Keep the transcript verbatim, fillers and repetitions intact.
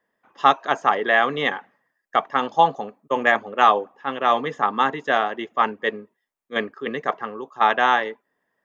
พักอาศัยแล้วเนี่ยกับทางห้องของโรงแรมของเราทางเราไม่สามารถที่จะ refund เป็นเงินคืนให้กับทางลูกค้าได้